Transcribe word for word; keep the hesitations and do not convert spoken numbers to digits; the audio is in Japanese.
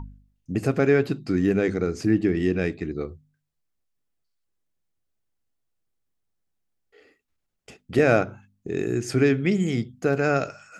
ネタバレはちょっと言えないから、それ以上言えないけれど。じゃあ、えーそれ見に行ったら、